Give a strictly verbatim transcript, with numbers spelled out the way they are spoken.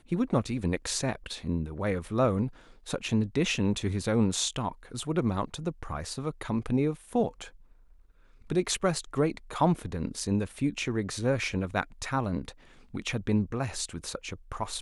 He would not even accept, in the way of loan, such an addition to his own stock as would amount to the price of a company of foot, but expressed great confidence in the future exertion of that talent which had been blessed with such a prosperous